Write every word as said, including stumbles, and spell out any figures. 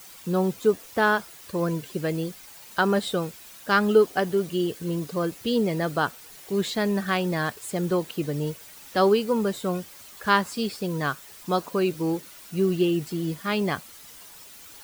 ꯅꯣꯡꯆꯨꯞꯇ ꯊꯣꯟꯈꯤꯕꯅꯤ ꯑꯃꯁꯨꯡ ꯀꯥꯡꯂꯨꯞ ꯑꯗꯨꯒꯤ ꯃꯤꯡꯊꯣꯜ ꯄꯤꯅꯅꯕ ꯀꯨꯁꯟ ꯍꯥꯏꯅ ꯁꯦꯝꯗꯣꯛꯈꯤꯕꯅꯤ꯫ ꯇꯧꯏꯒꯨꯝꯕꯁꯨꯡ ꯈꯥꯁꯤꯁꯤꯡꯅ ꯃꯈꯣꯏꯕꯨ ꯌꯨꯌꯦꯓꯤ ꯍꯥꯏꯅ